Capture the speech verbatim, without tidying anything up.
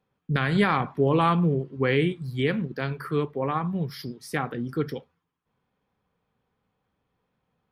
南亚柏拉木为野牡丹科柏拉木属下的一个种。